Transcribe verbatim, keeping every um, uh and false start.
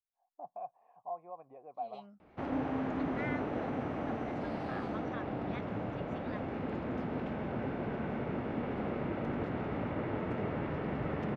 อ้อคิดว่ามันเยอะเกินไปปะล่ะ